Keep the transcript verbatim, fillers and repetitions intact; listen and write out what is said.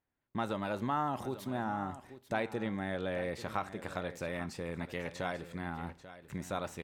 מה זה אומר? אז מה חוץ מהטייטלים האלה שכחתי ככה לציין שנכיר את שי לפני הכניסה לשיחה?